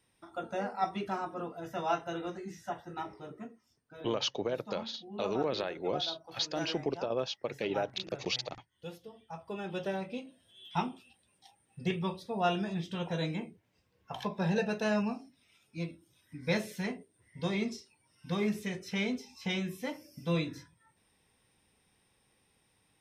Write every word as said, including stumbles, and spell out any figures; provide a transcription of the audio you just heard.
करता है। आप भी कहाँ पर ऐसा बात करोगे तो इस हिसाब से नाप करके। Les cobertes a dues aigües estan suportades per cairats de fusta. दोस्तों आपको मैं बताया कि हम डिप बॉक्स को वॉल में इंस्टॉल करेंगे। आपको पहले बताया हम ये बेस से दो इंच, दो इंच से छः इंच, छः इंच से दो इंच